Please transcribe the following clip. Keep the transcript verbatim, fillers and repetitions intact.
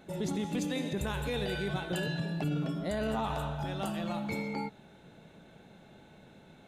Tipis-tipis nih jenake lho iki Pak Dul. Elok, elok, elok.